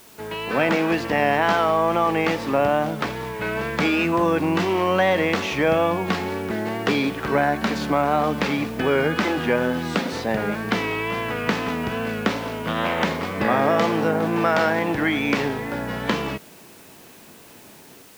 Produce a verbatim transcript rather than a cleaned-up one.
When he was down on his luck, he wouldn't let it show. He'd crack a smile, keep working just the same. Mom, the mind reader,